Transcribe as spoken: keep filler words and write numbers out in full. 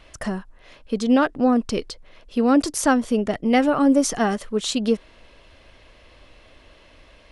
He did not want it. He wanted something that never on this earth would she give.